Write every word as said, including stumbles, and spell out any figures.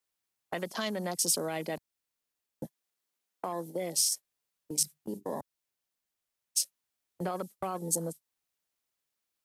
By the time the Nexus arrived at all this, these people, and all the problems in the